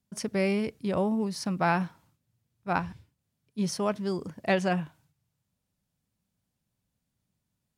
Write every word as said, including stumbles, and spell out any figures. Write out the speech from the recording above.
tilbage i Aarhus, som bare var i sort-hvid. Altså,